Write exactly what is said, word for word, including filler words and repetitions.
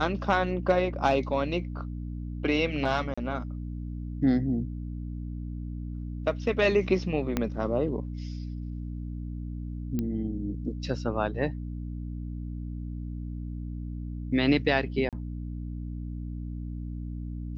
सलमान खान का एक आइकॉनिक प्रेम नाम है ना, हम्म हम्म सबसे पहले किस मूवी में था भाई वो? हम्म, अच्छा सवाल है। मैंने प्यार किया।